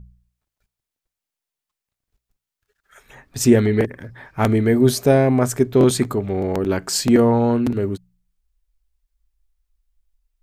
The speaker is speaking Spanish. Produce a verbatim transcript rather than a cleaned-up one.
Sí, a mí me, a mí me gusta más que todo, sí, como la acción, me gusta